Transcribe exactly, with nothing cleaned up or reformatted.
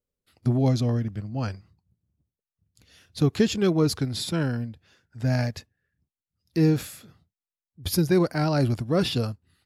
the war has already been won. So Kitchener was concerned that if, since they were allies with Russia,